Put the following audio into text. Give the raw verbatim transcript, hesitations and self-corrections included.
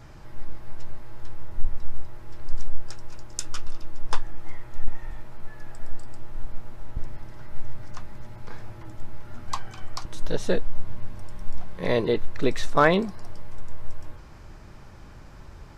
Let's test it, and it clicks fine.